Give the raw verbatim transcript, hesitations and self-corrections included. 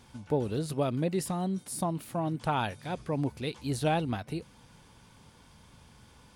borders वा medicine सन फ्रन्टायरका प्रमुखले इजरायलमाथि